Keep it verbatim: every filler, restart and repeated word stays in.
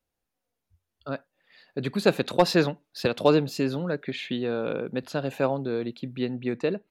Ouais. Du coup, ça fait trois saisons. C'est la troisième saison là que je suis euh, médecin référent de l'équipe B N B Hotel.